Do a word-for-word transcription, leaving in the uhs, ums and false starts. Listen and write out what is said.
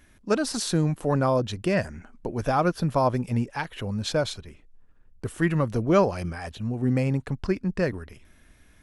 Let us assume foreknowledge again, but without its involving any actual necessity. The freedom of the will, I imagine, will remain in complete integrity.